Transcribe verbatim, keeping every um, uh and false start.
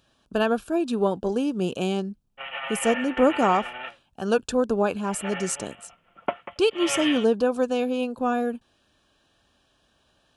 But I'm afraid you won't believe me, and—" He suddenly broke off and looked toward the White House in the distance. "Didn't you say you lived over there?" he inquired.